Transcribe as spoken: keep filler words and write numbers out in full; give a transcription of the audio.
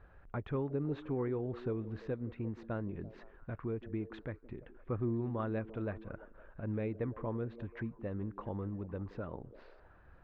I told them the story also of the seventeen Spaniards that were to be expected, for whom I left a letter, and made them promise to treat them in common with themselves.